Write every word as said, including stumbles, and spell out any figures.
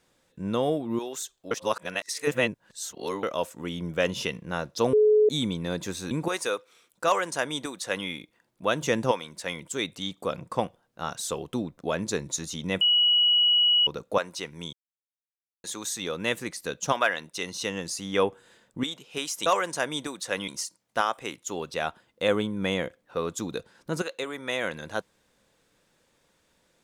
No rules was like an excellent sort of reinvention。那中译名呢就是零规则、高人才密度乘以完全透明乘以最低管控啊，首度完整直击 Netflix 的关键秘密。这本书是由 Netflix 的创办人兼现任 C E O Reed Hastings 高人才密度乘以搭配作家 Erin Meyer 合著的。那这个 Erin Meyer 呢，他